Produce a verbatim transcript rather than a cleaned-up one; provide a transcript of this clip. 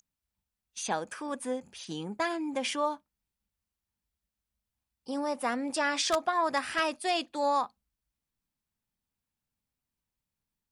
小兔子平淡地说：因为咱们家受报的害最多。